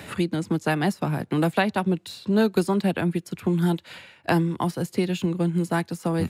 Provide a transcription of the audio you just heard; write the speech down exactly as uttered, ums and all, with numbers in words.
zufrieden ist mit seinem Essverhalten oder vielleicht auch mit ne, Gesundheit irgendwie zu tun hat, ähm, aus ästhetischen Gründen sagt, sorry,